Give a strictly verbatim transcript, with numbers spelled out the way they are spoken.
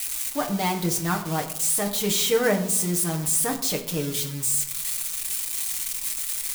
What man does not like such assurances on such occasions?